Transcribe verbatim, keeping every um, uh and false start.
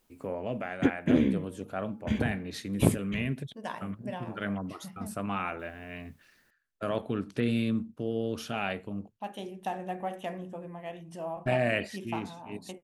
Dico, vabbè, dai, dai, devo giocare un po' a tennis. Inizialmente Dai, sicuramente bravo. andremo abbastanza male, eh, però col tempo, sai, con... Fatti aiutare da qualche amico che magari gioca, Eh che ti sì, sì, fa, sì. che